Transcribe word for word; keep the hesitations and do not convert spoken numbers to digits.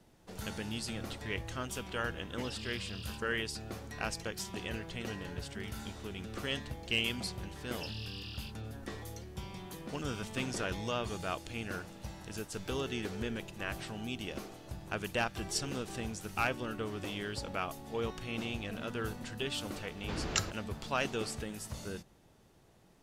I've been using it to create concept art and illustration for various aspects of the entertainment industry, including print, games, and film. One of the things I love about Painter is its ability to mimic natural media. I've adapted some of the things that I've learned over the years about oil painting and other traditional techniques, and I've applied those things to the